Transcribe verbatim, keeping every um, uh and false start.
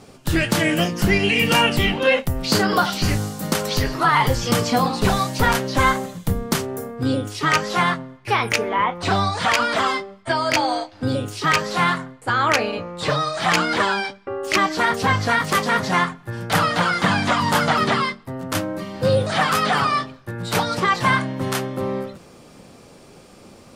却只能嘴里唠几堆。什么是是快乐星球？冲叉叉，你叉叉，站起来，冲叉叉，走喽，你叉叉 ，sorry， 冲叉叉，叉叉叉叉叉叉叉，你叉叉，冲叉叉。